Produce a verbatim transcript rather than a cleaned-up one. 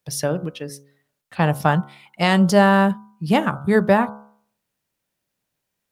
episode, which is kind of fun. And uh, yeah, we're back